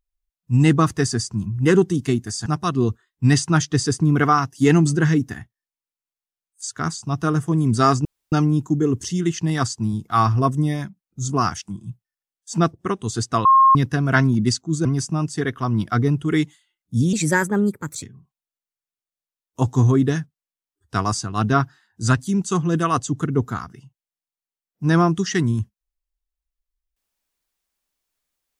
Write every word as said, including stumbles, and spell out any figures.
Nebavte se s ním, nedotýkejte se, napadl, nesnažte se s ním rvát, jenom zdrhejte. Vzkaz na telefonním záznamníku byl příliš nejasný a hlavně zvláštní. Snad proto se stal předmětem ranní diskuze zaměstnanci reklamní agentury, jíž záznamník patřil. O koho jde? Ptala se Lada, zatímco hledala cukr do kávy. Nemám tušení.